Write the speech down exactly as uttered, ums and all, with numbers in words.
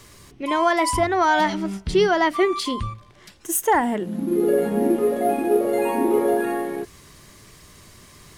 من أول السنة ولا حفظت شي ولا فهمت شي. تستاهل.